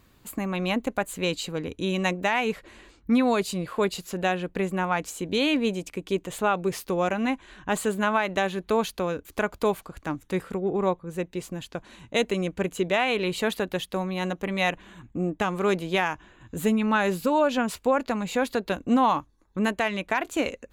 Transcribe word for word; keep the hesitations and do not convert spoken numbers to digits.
моменты подсвечивали. И иногда их не очень хочется даже признавать в себе, видеть какие-то слабые стороны, осознавать даже то, что в трактовках, там, в твоих уроках записано, что это не про тебя или еще что-то, что у меня, например, там вроде я занимаюсь зожем, спортом, еще что-то, но в натальной карте